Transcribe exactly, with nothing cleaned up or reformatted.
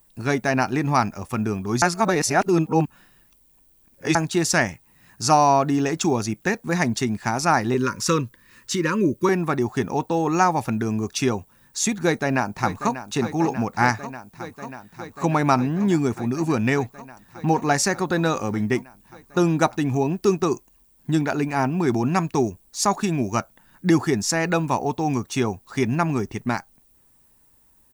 gây tai nạn liên hoàn ở phần đường đối diện. Anh chia sẻ, do đi lễ chùa dịp Tết với hành trình khá dài lên Lạng Sơn, chị đã ngủ quên và điều khiển ô tô lao vào phần đường ngược chiều, suýt gây tai nạn thảm khốc trên quốc lộ một A. Không may mắn như người phụ nữ vừa nêu, một lái xe container ở Bình Định từng gặp tình huống tương tự nhưng đã lĩnh án mười bốn năm tù sau khi ngủ gật, điều khiển xe đâm vào ô tô ngược chiều khiến năm người thiệt mạng.